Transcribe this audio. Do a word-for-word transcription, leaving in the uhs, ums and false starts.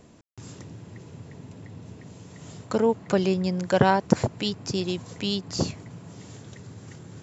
группа ленинград в питере пить